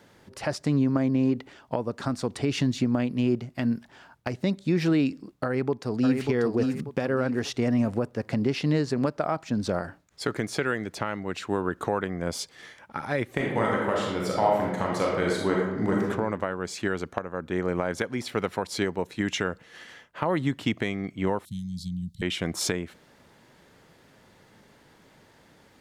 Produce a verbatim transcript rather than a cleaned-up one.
testing you might need, all the consultations you might need, and I think usually are able to leave able here to with leave, better understanding of what the condition is and what the options are. So considering the time which we're recording this, I think one of the questions that often comes up is with, with coronavirus here as a part of our daily lives, at least for the foreseeable future, how are you keeping your families and your patients safe?